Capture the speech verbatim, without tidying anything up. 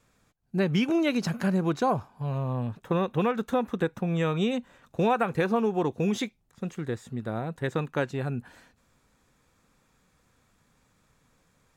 네, 미국 얘기 잠깐 해보죠. 어, 도널드 트럼프 대통령이 공화당 대선 후보로 공식 선출됐습니다. 대선까지 한